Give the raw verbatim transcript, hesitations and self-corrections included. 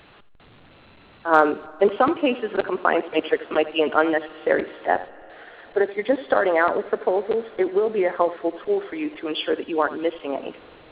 Um, in some cases, the compliance matrix might be an unnecessary step. But if you're just starting out with proposals, it will be a helpful tool for you to ensure that you aren't missing anything.